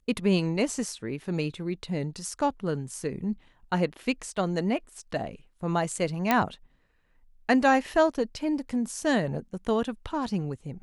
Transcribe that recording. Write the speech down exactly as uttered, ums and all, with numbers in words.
It being necessary for me to return to Scotland soon, I had fixed on the next day for my setting out, and I felt a tender concern at the thought of parting with him.